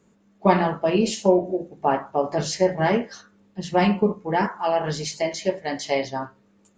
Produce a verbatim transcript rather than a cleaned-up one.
Quan el país fou ocupat pel Tercer Reich, es va incorporar a la Resistència francesa.